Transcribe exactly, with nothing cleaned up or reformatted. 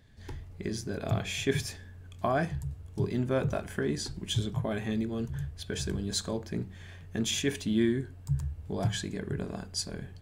is that uh, Shift I will invert that freeze, which is a quite a handy one, especially when you're sculpting, and Shift U will actually get rid of that. So